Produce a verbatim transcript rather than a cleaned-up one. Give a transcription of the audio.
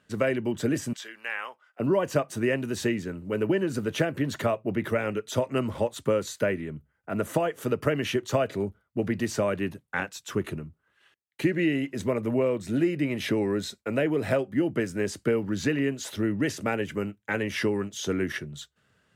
It's available to listen to now and right up to the end of the season, when the winners of the Champions Cup will be crowned at Tottenham Hotspur Stadium and the fight for the Premiership title will be decided at Twickenham. Q B E is one of the world's leading insurers, and they will help your business build resilience through risk management and insurance solutions.